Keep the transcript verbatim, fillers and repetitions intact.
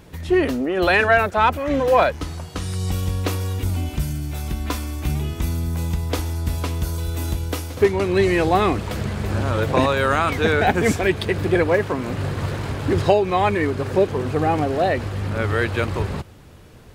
Gee, you laying right on top of him or what? Pig wouldn't leave me alone. Yeah, they follow you around too. I didn't want to kick to get away from him. He was holding on to me with the flippers around my leg. Yeah, very gentle.